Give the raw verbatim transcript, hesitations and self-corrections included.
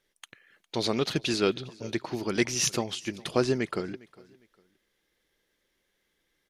Dans un autre épisode, on découvre l'existence d'une troisième école.